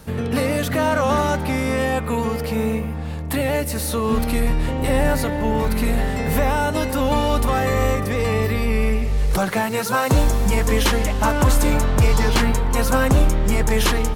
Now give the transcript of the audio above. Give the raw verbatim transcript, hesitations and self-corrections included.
Лишь короткие гудки, третьи сутки, незабудки вянут у твоей двери. Только не звони, не пиши, отпусти, не держи. Не звони, не пиши.